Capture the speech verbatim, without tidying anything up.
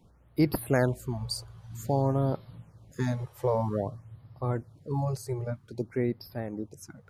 Its landforms, fauna and flora are all similar to the Great Sandy Desert.